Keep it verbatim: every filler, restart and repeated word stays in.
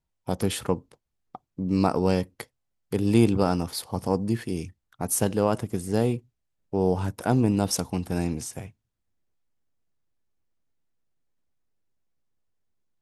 هتشرب، مأواك، الليل بقى نفسه هتقضيه في ايه؟ هتسلي وقتك ازاي؟ وهتأمن نفسك وانت نايم ازاي؟